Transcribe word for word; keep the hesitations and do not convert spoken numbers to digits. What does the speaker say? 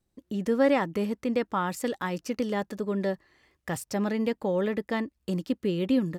ഇതുവരെ അദ്ദേഹത്തിൻറെ parcel അയച്ചിട്ടില്ലാത്തതുകൊണ്ട് കസ്റ്റമറിൻറെ call എടുക്കാൻ എനിക്ക് പേടിയുണ്ട്.